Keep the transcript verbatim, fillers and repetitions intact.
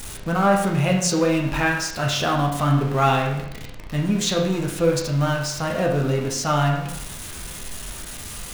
When I from hence away am past, I shall not find the bride, and you shall be the first and last I ever lay beside.